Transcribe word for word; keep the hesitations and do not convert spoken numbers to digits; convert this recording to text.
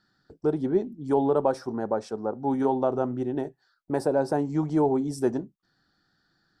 gibi yollara başvurmaya başladılar. Bu yollardan birini mesela sen Yu-Gi-Oh'u izledin.